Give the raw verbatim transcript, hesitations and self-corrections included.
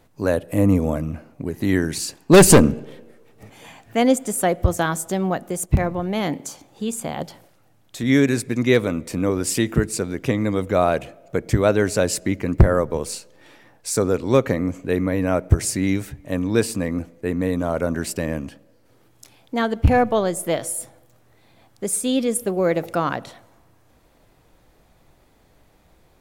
Let anyone with ears listen." Then his disciples asked him what this parable meant. He said, "To you it has been given to know the secrets of the kingdom of God, but to others I speak in parables, so that looking they may not perceive, and listening they may not understand." Now the parable is this. The seed is the word of God.